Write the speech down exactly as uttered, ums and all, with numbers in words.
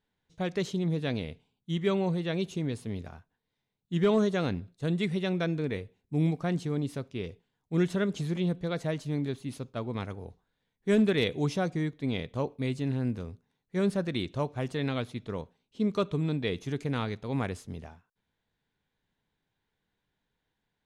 십팔 대 신임 회장에 이병호 회장이 취임했습니다. 이병호 회장은 전직 회장단들의 묵묵한 지원이 있었기에 오늘처럼 기술인 협회가 잘 진행될 수 있었다고 말하고 회원들의 오샤 교육 등에 더욱 매진하는 등 회원사들이 더욱 발전해 나갈 수 있도록 힘껏 돕는 데 주력해 나가겠다고 말했습니다.